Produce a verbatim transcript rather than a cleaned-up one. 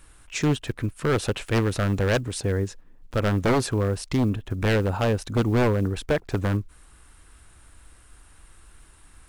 choose to confer such favors on their adversaries, but on those who are esteemed to bear the highest goodwill and respect to them.